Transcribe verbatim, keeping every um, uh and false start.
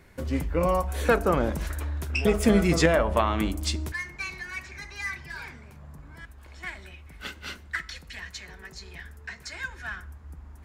Magico? Certo me. Lezioni di Geova, amici. Mantello magico di Orion. Lele, a chi piace la magia? A Geova